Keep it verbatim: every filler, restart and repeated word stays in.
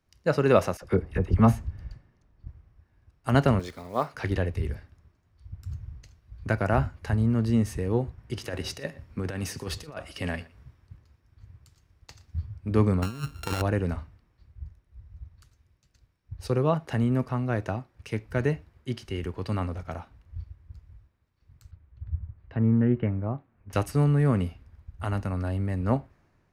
ではそれでは早速やっていきます。あなたの時間は限られている。だから他人の人生を生きたりして無駄に過ごしてはいけない。ドグマにとらわれるな。それは他人の考えた結果で生きていることなのだから。他人の意見が雑音のようにあなたの内面の